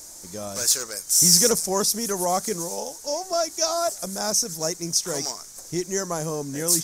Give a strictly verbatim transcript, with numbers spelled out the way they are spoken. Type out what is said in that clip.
God. Place your bets. He's going to force me to rock and roll. Oh, my God. A massive lightning strike. Come on. Hit near my home. Nearly